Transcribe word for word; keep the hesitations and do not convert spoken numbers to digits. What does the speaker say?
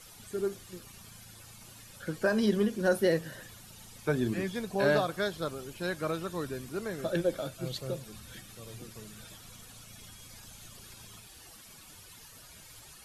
kırk tane yirmilik nasıl yani? Benzin koydu evet. Arkadaşlar. Şeye garaja koydu Emzi değil mi Emzi? Aynen kalktım evet, çıktım. Garaja koydu.